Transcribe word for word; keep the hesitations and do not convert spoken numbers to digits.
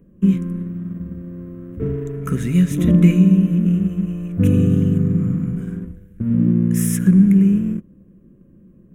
'Cause yesterday came suddenly.